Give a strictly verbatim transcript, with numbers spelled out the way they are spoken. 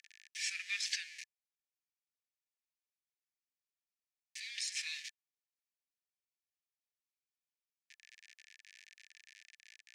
verwachten, woensdag,